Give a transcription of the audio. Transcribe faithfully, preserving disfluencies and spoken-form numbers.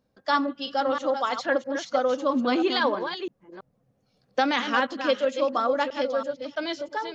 ધક્કામુક્કી કરો છો, પાછળ પુશ કરો છો, મહિલાઓ તમે હાથ ખેંચો છો, બાવડા ખેંચો છો, તમે શું કામ